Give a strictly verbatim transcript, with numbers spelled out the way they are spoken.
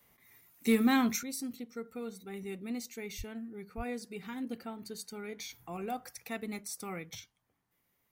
The amount recently proposed by the administration requires behind-the-counter storage or locked cabinet storage.